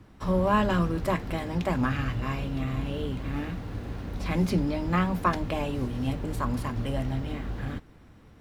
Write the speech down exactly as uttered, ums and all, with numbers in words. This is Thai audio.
เพราะว่าเรารู้จักกันตั้งแต่มหาลัยไงฮะฉันถึงยังนั่งฟังแกอยู่อย่างเงี้ยเป็นสองสามเดือนแล้วเนี่ย